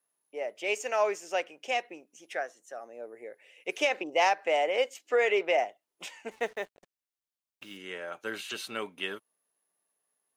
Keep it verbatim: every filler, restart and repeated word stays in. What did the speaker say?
Yeah, Jason always is like, it can't be, he tries to tell me over here, it can't be that bad. It's pretty bad. Yeah, there's just no give.